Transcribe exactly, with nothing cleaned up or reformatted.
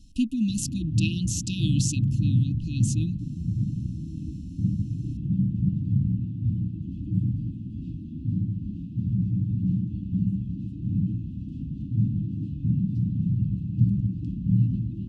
People must go downstairs, said Clara, passing.